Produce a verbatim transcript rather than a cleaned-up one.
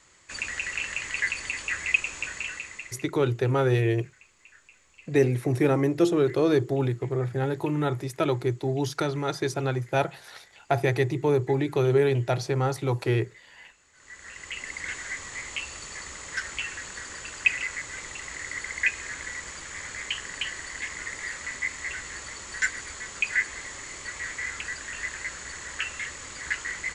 El tema de, del funcionamiento, sobre todo de público, pero al final con un artista lo que tú buscas más es analizar hacia qué tipo de público debe orientarse más lo que